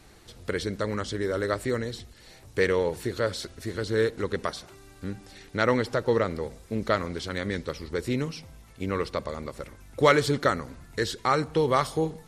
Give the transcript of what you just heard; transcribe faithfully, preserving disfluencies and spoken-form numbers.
presentan una serie de alegaciones, pero fíjese, fíjese lo que pasa. ¿Mm? Narón está cobrando un canon de saneamiento a sus vecinos y no lo está pagando a Ferrol. ¿Cuál es el canon? ¿Es alto, bajo?